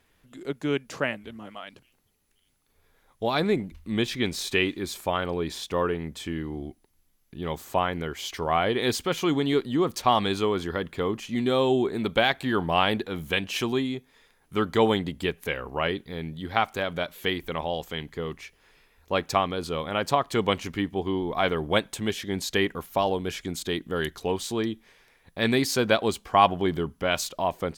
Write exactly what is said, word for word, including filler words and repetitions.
a good trend in my mind. Well, I think Michigan State is finally starting to, you know, find their stride, especially when you you have Tom Izzo as your head coach. You know, in the back of your mind, eventually they're going to get there, right? And you have to have that faith in a Hall of Fame coach like Tom Izzo. And I talked to a bunch of people who either went to Michigan State or follow Michigan State very closely, and they said that was probably their best offensive